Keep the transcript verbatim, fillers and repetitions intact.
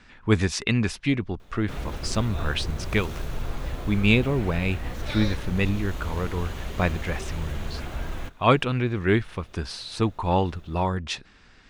With its indisputable proof of some person's guilt, we made our way through the familiar corridor by the dressing rooms, out under the roof of the so-called large